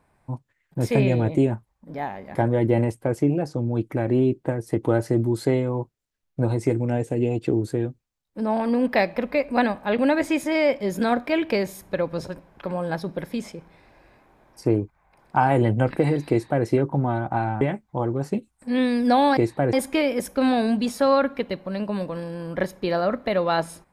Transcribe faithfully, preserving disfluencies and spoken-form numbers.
¿no? No es tan Sí, llamativa. ya, En ya. cambio, allá en estas islas son muy claritas, se puede hacer buceo. No sé si alguna vez haya hecho buceo. No, nunca. Creo que, bueno, alguna vez hice snorkel, que es, pero pues como en la superficie. Sí. Ah, el snorkel es el que es parecido como a, a o algo así, Mm, no, que es parecido. es que es como un visor que te ponen como con un respirador, pero vas